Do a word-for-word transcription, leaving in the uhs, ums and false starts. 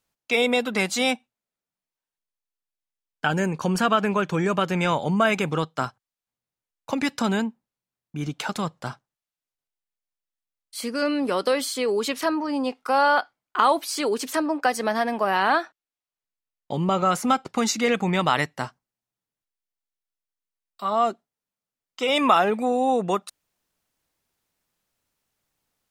게임해도 되지? 나는 검사받은 걸 돌려받으며 엄마에게 물었다. 컴퓨터는 미리 켜두었다. 지금 여덟 시 오십삼 분이니까 아홉 시 오십삼 분까지만 하는 거야. 엄마가 스마트폰 시계를 보며 말했다. 아, 게임 말고 뭐...